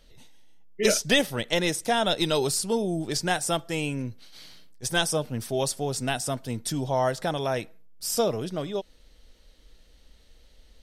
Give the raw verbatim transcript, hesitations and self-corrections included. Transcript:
it's yeah. different, and it's kind of, you know, it's smooth. It's not something, it's not something forceful. It's not something too hard. It's kind of like subtle. You know, you